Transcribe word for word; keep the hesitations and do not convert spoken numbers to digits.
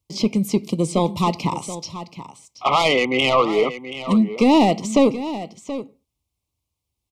Chicken Soup for the Soul podcast. Hi, Amy. How are you? Hi, Amy. How are I'm you? Good. I'm so good. So.